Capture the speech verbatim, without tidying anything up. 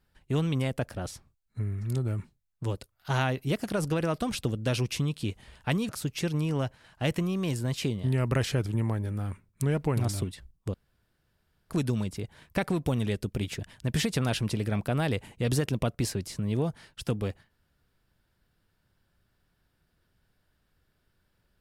и он меняет окрас. Mm, ну да. Вот. А я как раз говорил о том, что вот даже ученики, они ксут чернила, а это не имеет значения. Не обращают внимания на... Ну, я понял, На да. суть. Вот. Как вы думаете, как вы поняли эту притчу? Напишите в нашем телеграм-канале и обязательно подписывайтесь на него, чтобы...